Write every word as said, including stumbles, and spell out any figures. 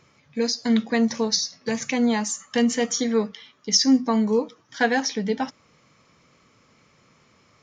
Los Encuentros, Las Cañas, Pensativo et Zumpango traversent le département.